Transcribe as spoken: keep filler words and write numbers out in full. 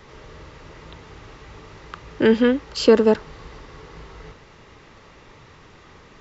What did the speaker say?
угу сервер